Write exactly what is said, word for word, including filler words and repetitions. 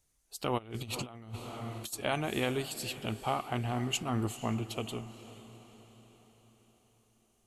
Es dauerte nicht lange, bis Erna Ehrlich sich mit ein paar Einheimischen angefreundet hatte.